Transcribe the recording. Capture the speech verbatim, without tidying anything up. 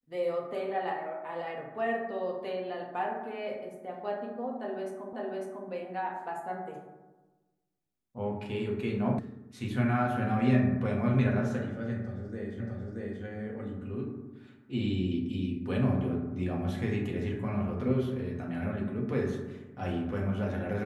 de hotel al, al aeropuerto, hotel al parque este, acuático, tal vez, tal vez convenga bastante. Ok, ok, no. Sí, suena, suena bien. Podemos mirar las tarifas entonces de eso, entonces de eso eh, all include. Y, y bueno, yo digamos que si quieres ir con nosotros eh, también al all include, pues ahí podemos hacer la reservación